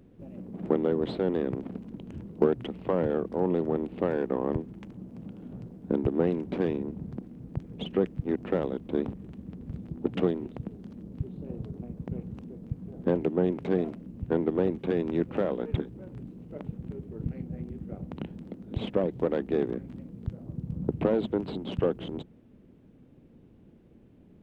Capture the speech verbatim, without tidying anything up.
when they were sent in were to fire only when fired on and to maintain strict neutrality between and to maintain and to maintain neutrality. Strike what I gave you. The President's instructions